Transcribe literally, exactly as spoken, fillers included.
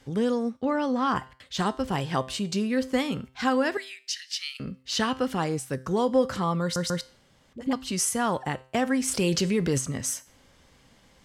little or a lot, Shopify helps you do your thing, however you cha-ching. Shopify is the global commerce that helps you sell at every stage of your business.